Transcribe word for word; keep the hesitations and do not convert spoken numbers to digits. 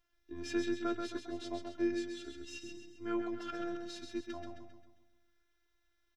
Il ne s'agit pas de se concentrer sur celui-ci, mais au contraire de se détendre.